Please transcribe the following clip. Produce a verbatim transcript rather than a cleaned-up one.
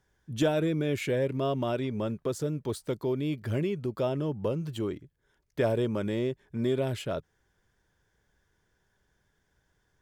જ્યારે મેં શહેરમાં મારી મનપસંદ પુસ્તકોની ઘણી દુકાનો બંધ જોઈ, ત્યારે મને નિરાશા થઈ.